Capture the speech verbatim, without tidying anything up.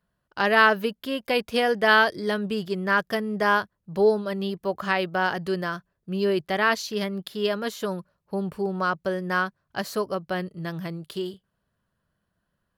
ꯑꯔꯥꯕꯤꯒꯤ ꯀꯩꯊꯦꯜꯗ ꯂꯝꯕꯤꯒꯤ ꯅꯥꯀꯟꯗ ꯕꯣꯝ ꯑꯅꯤ ꯄꯣꯈꯥꯏꯕ ꯑꯗꯨꯅ ꯃꯤꯑꯣꯏ ꯇꯔꯥ ꯁꯤꯍꯟꯈꯤ ꯑꯃꯁꯨꯡ ꯍꯨꯝꯐꯨ ꯃꯥꯄꯜꯅ ꯑꯁꯣꯛ ꯑꯄꯟ ꯅꯪꯍꯟꯈꯤ꯫